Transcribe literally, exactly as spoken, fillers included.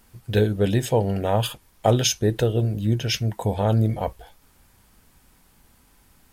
Der Überlieferung nach alle späteren jüdischen Kohanim ab.